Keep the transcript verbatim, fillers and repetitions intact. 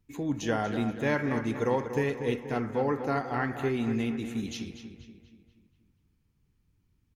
rifugia all'interno di grotte e talvolta anche in edifici.